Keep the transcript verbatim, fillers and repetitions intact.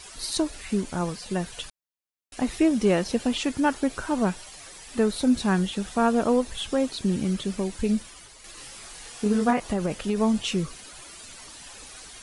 So few hours left. I feel, dear, as if I should not recover, though sometimes your father overpersuades me into hoping. You will write directly, won't you?